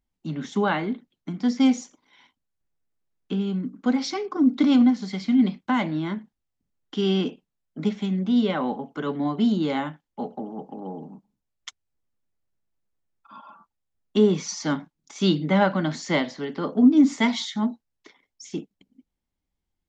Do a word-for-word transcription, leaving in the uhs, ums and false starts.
inusual. Entonces, eh, por allá encontré una asociación en España que defendía o, o promovía o, o, o eso, sí, daba a conocer sobre todo un ensayo, sí,